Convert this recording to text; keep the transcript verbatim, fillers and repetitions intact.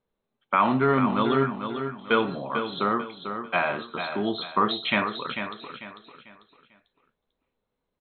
Founder Millard Fillmore served as the school's first chancellor.